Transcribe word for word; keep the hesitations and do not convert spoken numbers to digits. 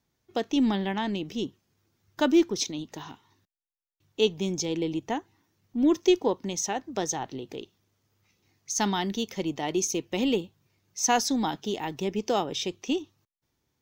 पति मल्लना ने भी कभी कुछ नहीं कहा। एक दिन जयललिता मूर्ति को अपने साथ बाजार ले गई। सामान की खरीदारी से पहले सासू माँ की आज्ञा भी तो आवश्यक थी।